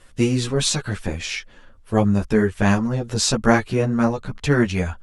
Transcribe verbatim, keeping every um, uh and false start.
These were suckerfish from the third family of the Sabrachian Malacopterygii,